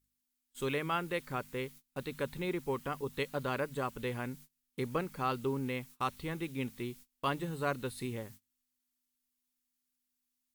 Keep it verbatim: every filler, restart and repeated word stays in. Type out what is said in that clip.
ਸੁਲੇਮਾਨ ਦੇ ਖਾਤੇ ਅਤਿਕਥਨੀ ਰਿਪੋਰਟਾਂ ਉੱਤੇ ਅਧਾਰਤ ਜਾਪਦੇ ਹਨ, ਇਬਨ ਖਾਲਦੂਨ ਨੇ ਹਾਥੀਆਂ ਦੀ ਗਿਣਤੀ ਪੰਜ ਹਜ਼ਾਰ ਦੱਸੀ ਹੈ।